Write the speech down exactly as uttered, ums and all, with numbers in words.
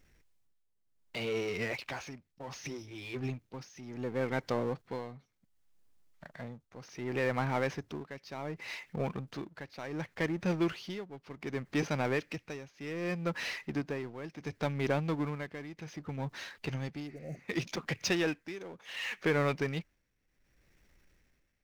Eh, es casi imposible, imposible ver a todos, pues. Es imposible, además a veces tú cachabas, un- tú cachabas las caritas de urgido, pues porque te empiezan a ver qué estás haciendo y tú te das vuelta y te están mirando con una carita así como que no me pique y tú cachai al tiro, pero no tenés